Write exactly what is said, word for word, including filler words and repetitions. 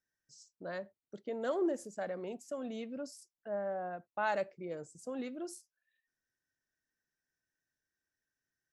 né? Porque não necessariamente são livros uh, para crianças, são livros